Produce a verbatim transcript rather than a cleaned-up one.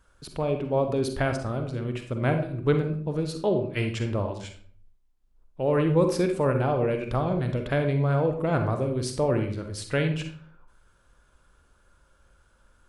displayed toward those pastimes in which the men and women of his own age indulged. Or he would sit for an hour at a time entertaining my old grandmother with stories of his strange